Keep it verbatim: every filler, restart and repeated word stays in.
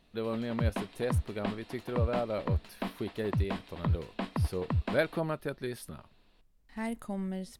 Det var nog mest ett testprogram, men vi tyckte det var värda att skicka ut i etern ändå. Så välkomna till att lyssna. Här kommer